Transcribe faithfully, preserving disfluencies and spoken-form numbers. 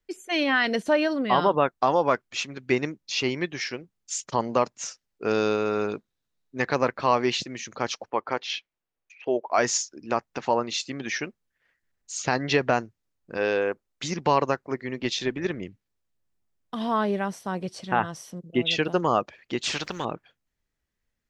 Gitsin yani sayılmıyor. Ama bak ama bak şimdi benim şeyimi düşün. Standart eee, ne kadar kahve içtiğimi düşün. Kaç kupa kaç soğuk ice latte falan içtiğimi düşün. Sence ben eee, bir bardakla günü geçirebilir miyim? Hayır asla Ha, geçiremezsin bu arada. geçirdim abi. Geçirdim abi.